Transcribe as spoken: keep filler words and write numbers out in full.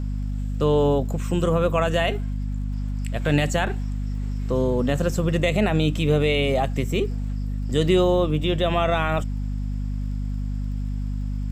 তো খুব সুন্দরভাবে করা যায় একটা নেচার। তো নেচারের ছবিটি দেখেন আমি কিভাবে আঁকতেছি, যদিও ভিডিওটি আমার